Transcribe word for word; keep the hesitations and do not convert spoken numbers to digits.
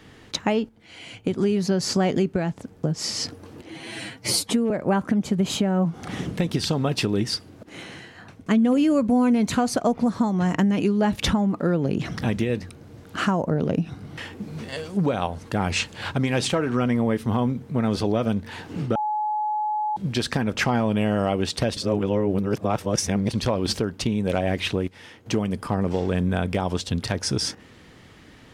tight, it leaves us slightly breathless. Stuart, welcome to the show. Thank you so much, Elise. I know you were born in Tulsa, Oklahoma, and that you left home early. I did. How early? Well, gosh. I mean, I started running away from home when I was eleven, but just kind of trial and error. I was tested until I was thirteen that I actually joined the carnival in uh, Galveston, Texas.